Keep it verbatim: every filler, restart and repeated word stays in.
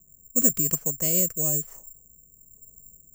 What a beautiful day it was.